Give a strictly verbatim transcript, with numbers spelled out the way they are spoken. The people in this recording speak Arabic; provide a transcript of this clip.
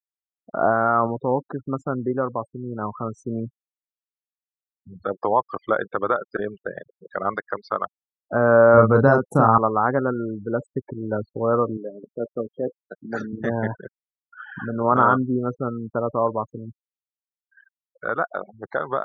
آه متوقف مثلا بيلي أربع سنين أو خمس سنين. أنت متوقف؟ لأ، أنت بدأت إمتى يعني؟ كان عندك كام سنة؟ آه بدأت على العجلة البلاستيك الصغيرة اللي فيها كاوتشات من من وأنا آه. عندي مثلا تلاتة أو أربع سنين. آه، لأ، أنا باتكلم بقى